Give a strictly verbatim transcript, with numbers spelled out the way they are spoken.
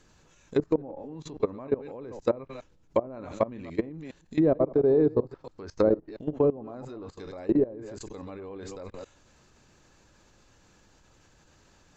Es como un Super Mario All Star para la Family Game. Y aparte de eso, pues trae un juego más de los que traía ese Super Mario All Star.